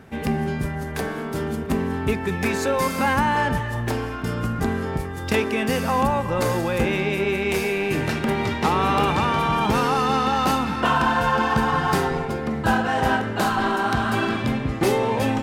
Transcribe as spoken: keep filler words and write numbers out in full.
It could be so fine, taking it all the way. Uh-huh. Ba, ba, ba, ba. Oh,